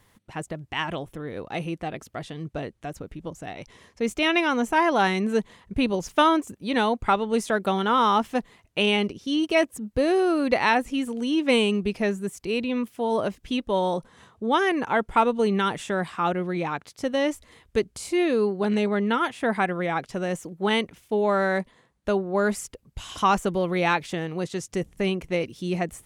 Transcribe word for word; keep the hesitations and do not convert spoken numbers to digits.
has to battle through. I hate that expression, but that's what people say. So he's standing on the sidelines. People's phones, you know, probably start going off, and he gets booed as he's leaving because the stadium full of people, one, are probably not sure how to react to this, but two, when they were not sure how to react to this, went for the worst possible reaction, which is to think that he had